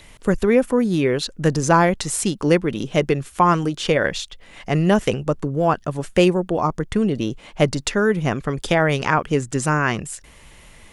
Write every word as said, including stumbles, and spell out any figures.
For three or four years, the desire to seek liberty had been fondly cherished, and nothing but the want of a favorable opportunity had deterred him from carrying out his designs.